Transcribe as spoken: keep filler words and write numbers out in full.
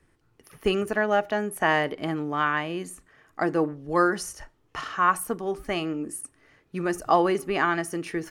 things that are left unsaid and lies are the worst possible things. You must always be honest and truthful